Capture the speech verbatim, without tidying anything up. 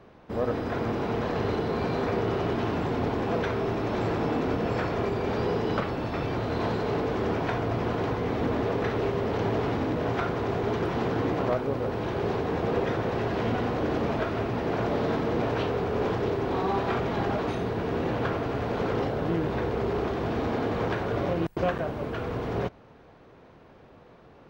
Bora. Valeu, velho.